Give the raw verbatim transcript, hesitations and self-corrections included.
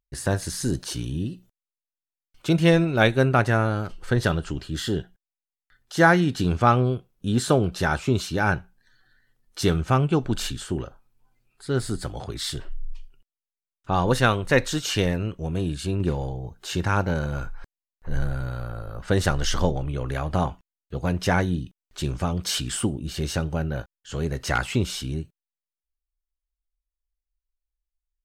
三十四集。今天来跟大家分享的主题是嘉义警方移送假讯息案，检方又不起诉了，这是怎么回事？好，我想在之前我们已经有其他的呃分享的时候，我们有聊到有关嘉义警方起诉一些相关的所谓的假讯息。